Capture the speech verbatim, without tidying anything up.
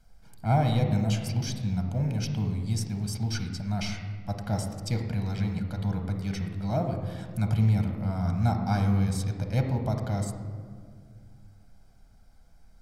А я для наших слушателей напомню, что если вы слушаете наш подкаст в тех приложениях, которые поддерживают главы, например, на iOS это Apple Podcast,